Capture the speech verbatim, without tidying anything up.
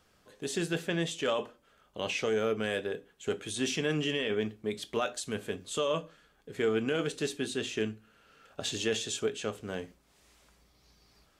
This is the finished job, and I'll show you how I made it. So precision engineering meets blacksmithing. So if you have a nervous disposition, I suggest you switch off now.